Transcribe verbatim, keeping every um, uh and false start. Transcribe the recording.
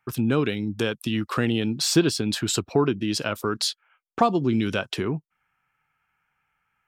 worth noting that the Ukrainian citizens who supported these efforts probably knew that too.